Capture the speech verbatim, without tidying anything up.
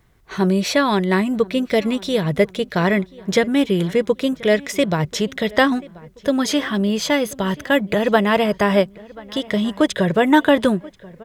हमेशा online booking करने की आदत के कारण जब मैं रेलवे बुकिंग क्लर्क से बातचीत करता हूँ, तो मुझे हमेशा इस बात का डर बना रहता है कि कहीं कुछ गड़बड़ न कर दूँ।